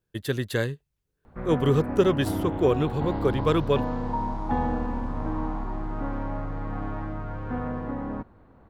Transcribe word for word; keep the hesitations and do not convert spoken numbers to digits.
ଚାଲିଯାଏ ଓ ବୃହତ୍ତର ବିଶ୍ୱକୁ ଅନୁଭବ କରିବାରୁ ବନ୍